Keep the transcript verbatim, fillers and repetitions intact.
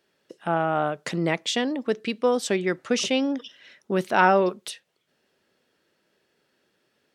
uh, connection with people. So you're pushing without